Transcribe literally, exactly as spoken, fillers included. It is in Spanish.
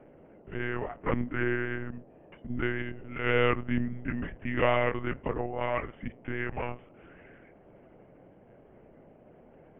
eh, bastante de leer, de, de investigar, de probar sistemas.